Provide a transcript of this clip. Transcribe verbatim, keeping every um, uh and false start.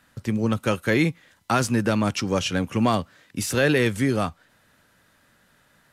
התמרון הקרקעי, אז נדע מה התשובה שלהם. כלומר, ישראל העבירה